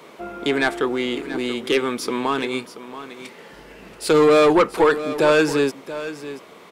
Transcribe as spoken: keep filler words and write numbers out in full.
even after we, even we after gave him some money. So uh, what Pork does is